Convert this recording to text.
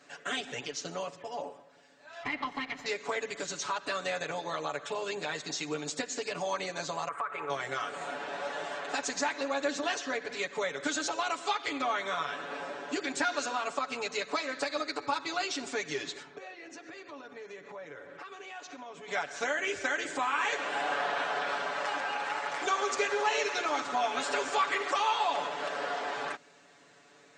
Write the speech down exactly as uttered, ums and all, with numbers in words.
I think it's the North Pole. People think it's the equator because it's hot down there. They don't wear a lot of clothing. Guys can see women's tits. They get horny, and there's a lot of fucking going on. That's exactly why there's less rape at the equator, because there's a lot of fucking going on. You can tell there's a lot of fucking at the equator. Take a look at the population figures. Billions of people live near the equator. How many Eskimos we got? thirty? thirty-five? No one's getting laid at the North Pole. It's too fucking cold.